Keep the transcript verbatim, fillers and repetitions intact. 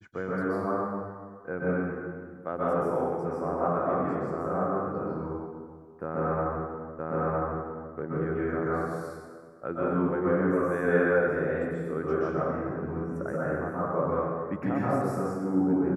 bei uns war, ähm, war das auch das Sana, also da, da bei mir gab es, also bei mir war es sehr, sehr ähnlich Deutsch, das ist eine Hand, aber wie kam es, dass du